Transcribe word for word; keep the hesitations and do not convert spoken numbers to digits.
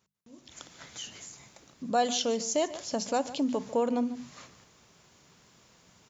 большой сет со сладким попкорном